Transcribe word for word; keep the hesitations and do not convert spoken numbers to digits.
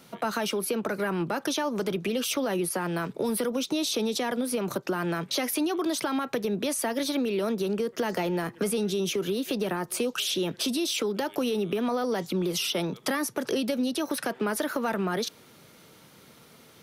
Паха шулсем программа бакыжал вадрибилих шула юзана. Унзыр бушне шене жарнузем хытлана. Шахсене бурнышлама падембе сагржер миллион деньги отлагайна. Везенжен жюри федерации укши. Чиде шулда куенебе малалладим лесшень. Транспорт ыйда в ните хускатмазр хавармарыш.